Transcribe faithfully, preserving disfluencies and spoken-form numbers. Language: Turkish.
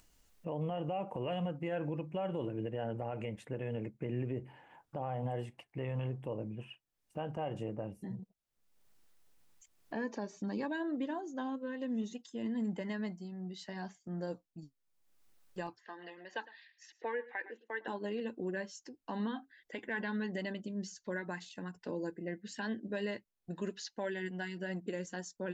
Onlar daha kolay ama diğer gruplar da olabilir. Yani daha gençlere yönelik belli bir daha enerjik kitleye yönelik de olabilir. Sen tercih edersin. Evet aslında ya ben biraz daha böyle müzik yerine hani denemediğim bir şey aslında yapsam diyorum. Mesela spor, farklı spor dallarıyla uğraştım ama tekrardan böyle denemediğim bir spora başlamak da olabilir. Bu sen böyle grup sporlarından ya da hani bireysel sporlardan